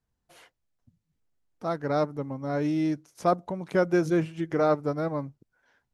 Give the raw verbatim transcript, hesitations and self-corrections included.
Tá grávida, mano. Aí, sabe como que é desejo de grávida, né, mano?